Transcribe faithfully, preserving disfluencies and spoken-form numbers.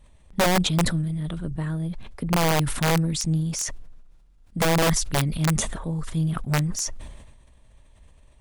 No gentleman out of a ballad could marry a farmer's niece. There must be an end to the whole thing at once.